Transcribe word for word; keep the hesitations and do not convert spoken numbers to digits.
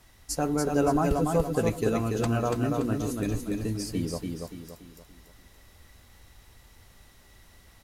I server della Microsoft richiedono generalmente una gestione più intensiva.